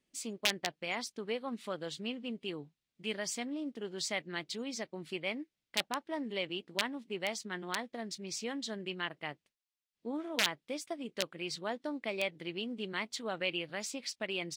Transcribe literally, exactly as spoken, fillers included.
cinquanta pees to be gone for dos mil vint-i-u. The recently introduced Machu is a confident, capable and believed one of the best manual transmissions on the market. Our road test editor Chris Walton called driving the Machu a very racy experience.